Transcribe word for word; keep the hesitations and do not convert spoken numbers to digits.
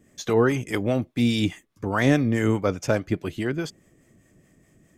story. It won't be brand new by the time people hear this.